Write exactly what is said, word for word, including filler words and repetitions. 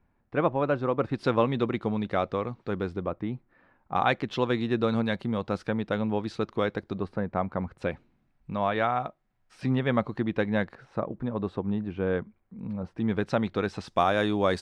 Treba povedať, že Robert Fico je veľmi dobrý komunikátor, to je bez debaty. A aj keď človek ide do ňoho nejakými otázkami, tak on vo výsledku aj tak to dostane tam, kam chce. No a ja si neviem ako keby tak nejak sa úplne odosobniť, že s tými vecami, ktoré sa spájajú aj